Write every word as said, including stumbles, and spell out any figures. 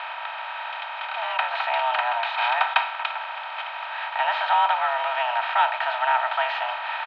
And do the same on the other side. And this is all that we're removing in the front because we're not replacing